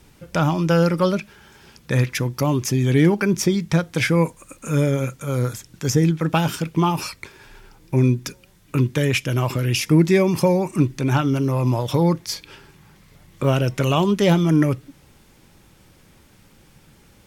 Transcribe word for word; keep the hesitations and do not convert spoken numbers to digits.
der Handhörgler. Der hat schon ganz in der Jugendzeit hat er schon äh, äh, den Silberbecher gemacht. Und, und der ist dann nachher ins Studium gekommen. Und dann haben wir noch einmal kurz, während der Lande haben wir noch